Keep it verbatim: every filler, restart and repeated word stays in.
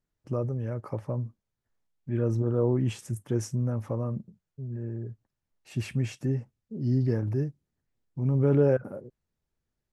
Atladım ya, kafam biraz böyle o iş stresinden falan e, şişmişti. İyi geldi. Bunu böyle